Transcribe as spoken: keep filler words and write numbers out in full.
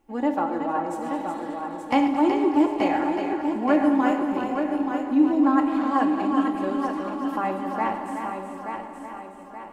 What if otherwise? And when you get there, more than likely, you will not have any of those five regrets.